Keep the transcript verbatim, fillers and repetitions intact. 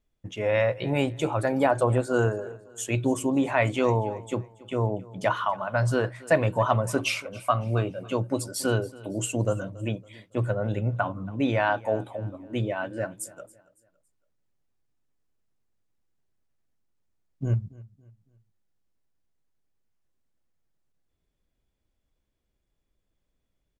觉，因为就好像亚洲就是谁读书厉害就就就比较好嘛，但是在美国他们是全方位的，就不只是读书的能力，就可能领导能力啊、沟通能力啊这样子的。嗯。